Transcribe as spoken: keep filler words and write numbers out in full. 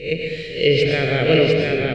Estaba, bueno, estaba